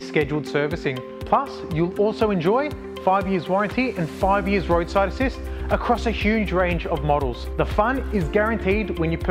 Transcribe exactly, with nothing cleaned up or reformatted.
scheduled servicing. Plus, you'll also enjoy five years warranty and five years roadside assist across a huge range of models. The fun is guaranteed when you